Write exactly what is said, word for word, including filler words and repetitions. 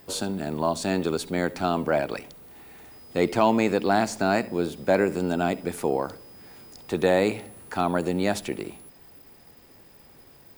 and Los Angeles Mayor Tom Bradley. They told me that last night was better than the night before, today calmer than yesterday.